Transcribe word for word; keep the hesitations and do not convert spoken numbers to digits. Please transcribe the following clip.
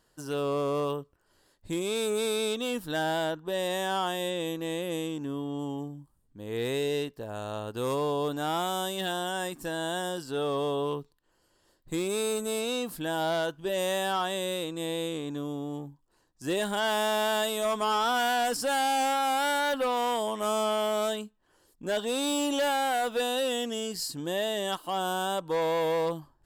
זאת היא נפלאת בעינינו, מאת אדוני הייתה זאת, היא נפלאת בעינינו. זה היום עשה אדוני, נרילה ונשמחה בו.